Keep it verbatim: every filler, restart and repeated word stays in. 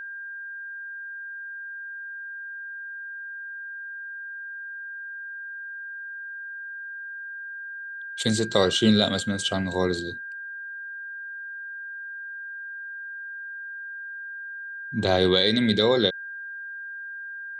ألفين وستة وعشرين لا، ما سمعتش عنه خالص ده. ده هيبقى انمي ده ولا؟